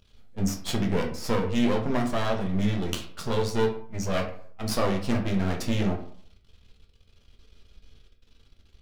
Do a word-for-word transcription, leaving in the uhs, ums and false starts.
and should be good. So he opened my file and immediately closed it. He's like, I'm sorry, you can't be in I T. And I'm,